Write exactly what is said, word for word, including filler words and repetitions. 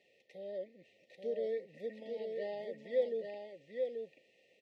który wymaga wielu, wielu